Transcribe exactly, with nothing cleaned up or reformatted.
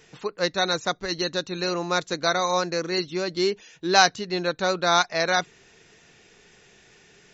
fuɗɗoytana sappo e jeetati lewru mars gara o nder région ji laatiɗi nde tawda e raf